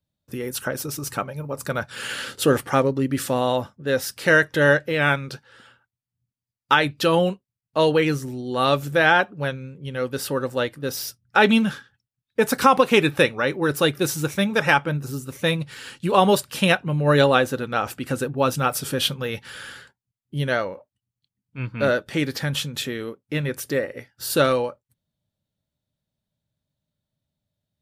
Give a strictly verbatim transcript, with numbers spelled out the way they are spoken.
the AIDS crisis is coming and what's going to sort of probably befall this character. And I don't always love that when, you know, this sort of like this, I mean, it's a complicated thing, right? Where it's like, this is the thing that happened. This is the thing. You almost can't memorialize it enough because it was not sufficiently, you know, mm-hmm. uh, paid attention to in its day. So